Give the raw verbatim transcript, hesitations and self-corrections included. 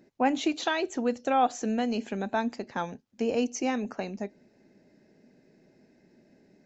When she tried to withdraw some money from a bank account, the A T M claimed her